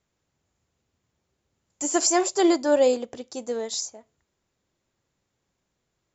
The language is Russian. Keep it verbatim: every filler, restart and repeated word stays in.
ты совсем что ли дура или прикидываешься